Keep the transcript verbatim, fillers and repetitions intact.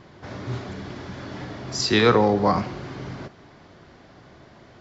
серова